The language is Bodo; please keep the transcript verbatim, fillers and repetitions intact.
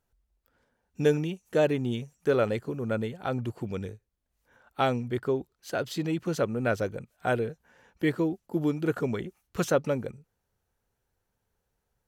नोंनि गारिनि दोलानायखौ नुनानै आं दुखु मोनो। आं बेखौ साबसिनै फोसाबनो नाजागोन आरो बेखौ गुबुन रोखोमै फोसाबनांगोन।